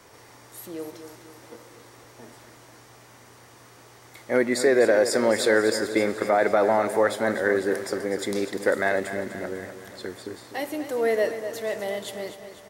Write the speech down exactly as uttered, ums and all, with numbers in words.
field. And would you say that a similar service is being provided by law enforcement, or is it something that's unique to threat management and other services? I think the way that threat management